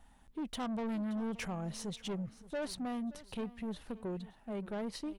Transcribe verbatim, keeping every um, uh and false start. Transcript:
You tumble in and we'll try, says Jim. First man to keep you for good, eh, Gracie?